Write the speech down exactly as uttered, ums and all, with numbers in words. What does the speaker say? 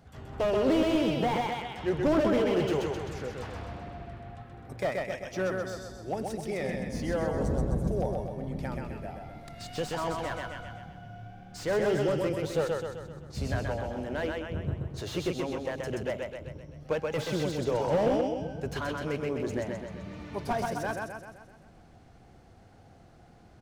Believe that you're going to be able to do it. Okay, Jervis, once again, Sierra was number four when you counted it out. It's just how I'm counting. Sierra knows one thing for certain. She's not going home tonight, so she can run with that to the bed. But if she wants to go home, the time to make moves is now. Well, Tyson, that's...